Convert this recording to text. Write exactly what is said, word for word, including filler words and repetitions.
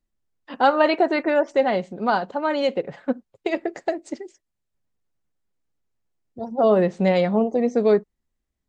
あんまり活躍はしてないですね。まあ、たまに出てるっていう感じです。まあそうですね。いや、本当にすごい。